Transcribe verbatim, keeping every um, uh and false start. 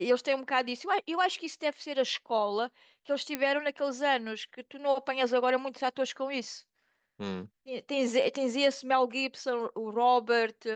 Eles têm um bocado disso. Eu, a- eu acho que isso deve ser a escola que eles tiveram naqueles anos, que tu não apanhas agora muitos atores com isso. Hum. E Tens, tens esse Mel Gibson, o Robert.